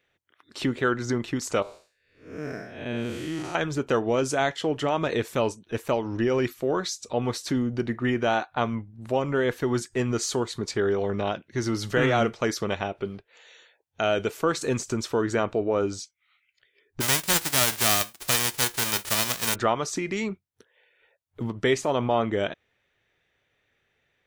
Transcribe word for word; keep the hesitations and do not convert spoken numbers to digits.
cute characters doing cute stuff. Times that there was actual drama, it felt it felt really forced, almost to the degree that I'm wondering if it was in the source material or not, because it was very mm. out of place when it happened. Uh, the first instance, for example, was the main character got a job playing a character in, the drama, in a drama C D based on a manga.